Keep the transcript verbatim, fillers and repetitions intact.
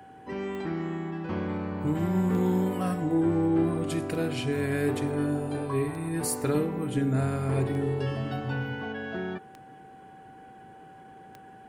Um amor de tragédia extraordinário.